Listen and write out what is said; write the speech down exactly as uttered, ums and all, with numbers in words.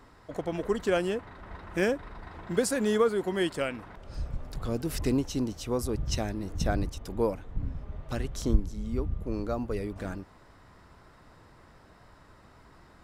uko mukurikiranye eh mbese ni ibibazo bikomeye cyane. Tukaba dufite n'ikindi kibazo cyane cyane kitugora, parikingi yo ku ngambo ya Uganda.